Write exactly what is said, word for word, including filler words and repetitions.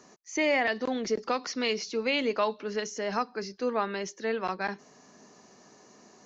Seejärel tungisid kaks meest juveelikauplusesse ja hakkasid turvameest relvaga ähvardama.